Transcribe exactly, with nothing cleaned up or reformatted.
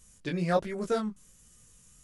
Didn't he help you with them?